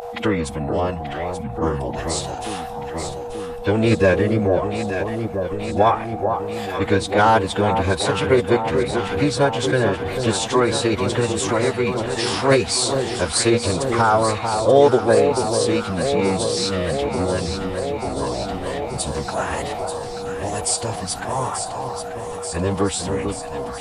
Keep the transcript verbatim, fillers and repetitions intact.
Three's been won. Burn all that stuff. Don't need that anymore. Why? Because God is going to have such a great victory. He's not just going to destroy Satan. He's going to destroy every trace of Satan's power, all the ways that Satan has used sin to ruin. And so we're glad. All that stuff is gone. And then verse three.